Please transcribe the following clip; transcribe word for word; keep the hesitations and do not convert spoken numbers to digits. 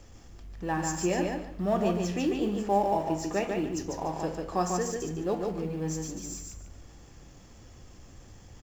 Last year, more than three in four of its graduates were offered courses in local universities.